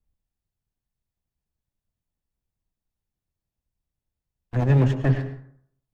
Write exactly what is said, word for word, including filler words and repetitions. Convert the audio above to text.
هذه مشكلة.